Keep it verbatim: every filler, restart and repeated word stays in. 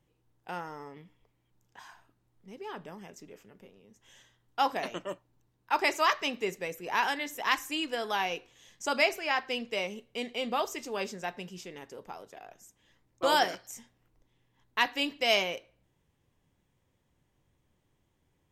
Um, maybe I don't have two different opinions. Okay. Okay, so I think this basically. I understand. I see the like. So basically, I think that in, in both situations, I think he shouldn't have to apologize. But okay. I think that